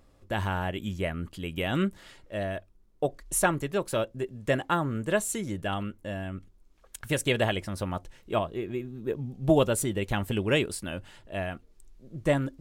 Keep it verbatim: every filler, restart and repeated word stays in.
det här egentligen? Eh, och samtidigt också den andra sidan, eh, för jag skrev det här liksom som att ja, båda sidor kan förlora just nu. Eh, den